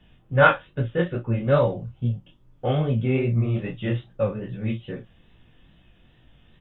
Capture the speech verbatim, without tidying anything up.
Not specifically, no. He only gave me the gist of his research.